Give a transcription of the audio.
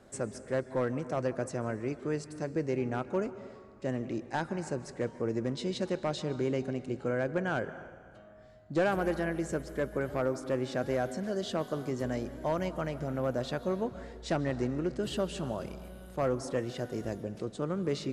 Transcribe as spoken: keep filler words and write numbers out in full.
Subscribe করেননি তাদের কাছে আমার রিকোয়েস্ট থাকবে দেরি না করে চ্যানেলটি এখনই সাবস্ক্রাইব করে দেবেন, সেই সাথে পাশের বেল আইকনে ক্লিক করে রাখবেন। আর যারা আমাদের চ্যানেলটি সাবস্ক্রাইব করে ফারুক স্টাডির সাথে আছেন তাদের সকলকে জানাই অনেক অনেক ধন্যবাদ। আশা করব সামনের দিনগুলোতেও সবসময় ফারুক স্টাডির সাথেই থাকবেন। তো চলুন বেশি